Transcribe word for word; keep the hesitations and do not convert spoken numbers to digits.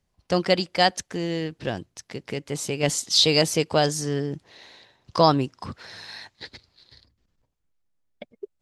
Tão caricato que, pronto, que, que até chega a, chega a ser quase cómico.